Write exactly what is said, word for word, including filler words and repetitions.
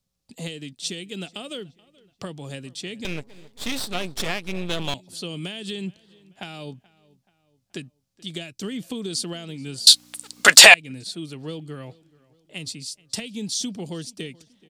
headed chick and the other purple headed chick, and she's like jacking them off. So imagine how the you got three fooders surrounding this protagonist who's a real girl, and she's taking Super Horse dick